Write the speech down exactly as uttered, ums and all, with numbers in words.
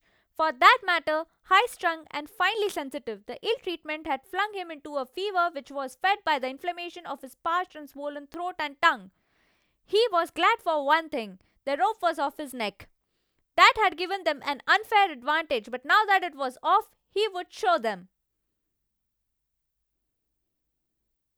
For that matter, high-strung and finely sensitive, the ill treatment had flung him into a fever which was fed by the inflammation of his parched and swollen throat and tongue. He was glad for one thing: the rope was off his neck. That had given them an unfair advantage, but now that it was off, he would show them.